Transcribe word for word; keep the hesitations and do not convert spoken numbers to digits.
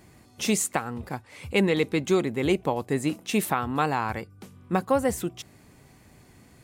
ci stanca e nelle peggiori delle ipotesi ci fa ammalare. Ma cosa è successo?